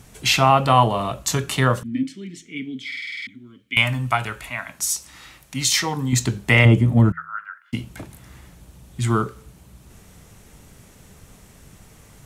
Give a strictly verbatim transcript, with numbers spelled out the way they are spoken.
Shah Dala took care of mentally disabled who were abandoned by their parents. These children used to beg in order to earn their keep. These were